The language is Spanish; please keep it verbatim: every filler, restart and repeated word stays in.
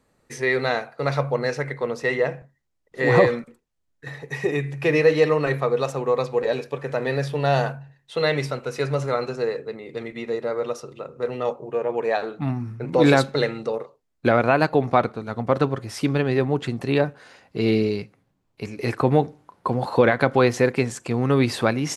Sí, una, una japonesa que conocí allá. Wow. em, Quería ir a Yellowknife a ver las auroras boreales, porque también es una, es una de mis fantasías más grandes de, de mi, de mi vida, ir a ver, las, la- ver una aurora boreal en Mm, todo su la, esplendor. la verdad la comparto, la comparto porque siempre me dio mucha intriga eh, el, el cómo, cómo Joraca puede ser que, es- que uno visualice